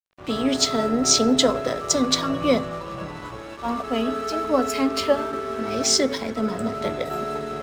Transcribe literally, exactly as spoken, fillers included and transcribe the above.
比喻成行走的正昌院。往回经过餐车，来四排的满满的人，